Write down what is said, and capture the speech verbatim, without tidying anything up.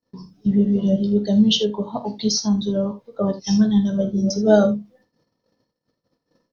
Ibi birori bigamije guha ubwisanzure abakobwa baryamana na bagenzi babo